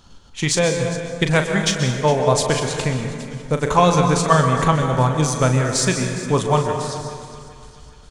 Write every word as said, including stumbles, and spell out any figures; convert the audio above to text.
She said, "It hath reached me, O auspicious king, that the cause of this army coming upon Isbanir city was wondrous.